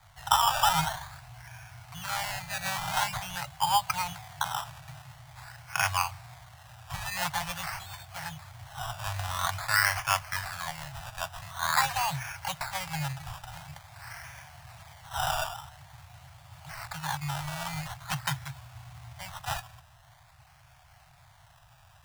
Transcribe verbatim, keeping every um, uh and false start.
Uh, no, that is like the all come up. I'm up. Yeah, but it is again. I'm sorry I stopped visiting you. I know. I totally understand. Uh, I'm gonna have my room.